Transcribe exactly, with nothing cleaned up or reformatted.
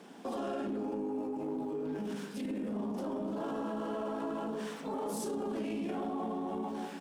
Nous, tu entendras en souriant